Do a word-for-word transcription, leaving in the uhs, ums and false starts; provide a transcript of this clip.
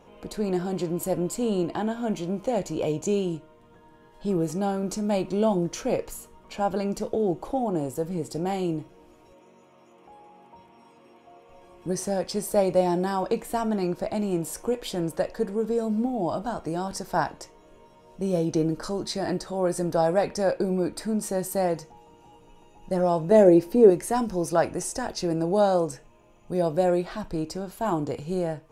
between one hundred seventeen and one hundred thirty A D. He was known to make long trips, travelling to all corners of his domain. Researchers say they are now examining for any inscriptions that could reveal more about the artifact. The Aydin Culture and Tourism Director Umut Tuncer said, "There are very few examples like this statue in the world. We are very happy to have found it here."